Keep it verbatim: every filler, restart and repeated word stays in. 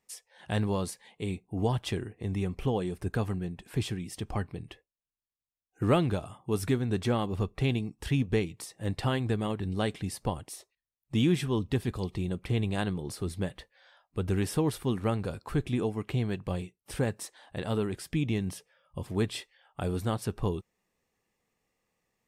and was a watcher in the employ of the government fisheries department. Ranga was given the job of obtaining three baits and tying them out in likely spots. The usual difficulty in obtaining animals was met, but the resourceful Ranga quickly overcame it by threats and other expedients of which I was not supposed